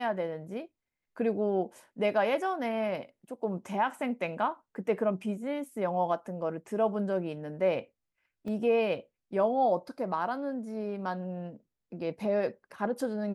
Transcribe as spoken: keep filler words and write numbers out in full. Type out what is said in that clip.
해야 되는지, 그리고 내가 예전에 조금 대학생 땐가? 그때 그런 비즈니스 영어 같은 거를 들어본 적이 있는데, 이게 영어 어떻게 말하는지만 이게 배, 가르쳐 주는